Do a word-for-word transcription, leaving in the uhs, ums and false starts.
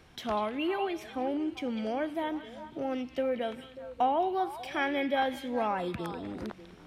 Ontario is home to more than one-third of all of Canada's riding.